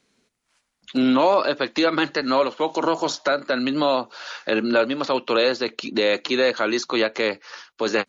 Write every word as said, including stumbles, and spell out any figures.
No, efectivamente no. Los focos rojos están en el mismo, en las mismas autoridades de aquí, de aquí de Jalisco, ya que pues de